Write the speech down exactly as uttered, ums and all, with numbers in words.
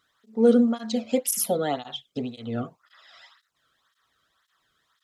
Bunların bence hepsi sona erer gibi geliyor.